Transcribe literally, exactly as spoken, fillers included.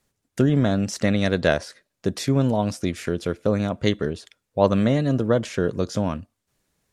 Three men standing at a desk. The two in long sleeve shirts are filling out papers, while the man in the red shirt looks on.